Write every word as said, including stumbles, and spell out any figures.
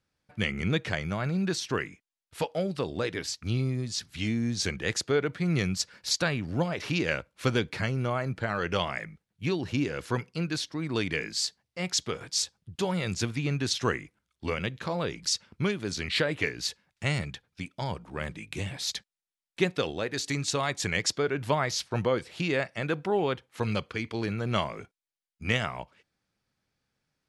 in the canine industry. For all the latest news, views and expert opinions, stay right here for the Canine Paradigm. You'll hear from industry leaders, experts, doyens of the industry, learned colleagues, movers and shakers, and the odd randy guest. Get the latest insights and expert advice from both here and abroad from the people in the know. Now,